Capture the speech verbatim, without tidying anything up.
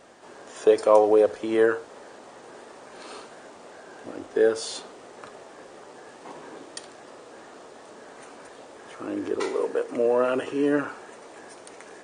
thick all the way up here, like this. Try and get a little bit more out of here.